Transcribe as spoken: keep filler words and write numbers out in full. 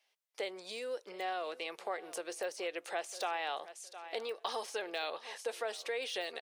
then you know the importance of Associated Press style. And you also know the frustration